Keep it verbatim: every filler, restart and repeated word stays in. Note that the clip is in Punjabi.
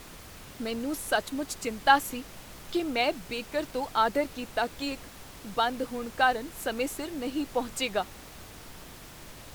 ਮੈਨੂੰ ਸੱਚਮੁੱਚ ਚਿੰਤਾ ਸੀ ਕੀ ਮੈਂ ਬੇਕਰ ਤੋਂ ਆਰਡਰ ਕੀਤਾ ਕੇਕ ਬੰਦ ਹੋਣ ਕਾਰਨ ਸਮੇਂ ਸਿਰ ਨਹੀਂ ਪਹੁੰਚੇਗਾ।